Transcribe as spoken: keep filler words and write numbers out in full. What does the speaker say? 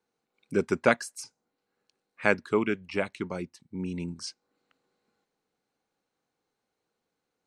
that the texts had coded Jacobite meanings.